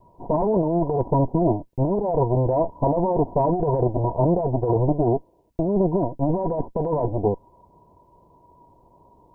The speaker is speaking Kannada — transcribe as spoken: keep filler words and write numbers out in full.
ಸಾವು ನೋವುಗಳ ಸಂಖ್ಯೆಯು ನೂರಾರರಿಂದ ಹಲವಾರು ಸಾವಿರವರೆಗಿನ ಅಂದಾಜುಗಳೊಂದಿಗೆ ಇಂದಿಗೂ ವಿವಾದಾಸ್ಪದವಾಗಿದೆ.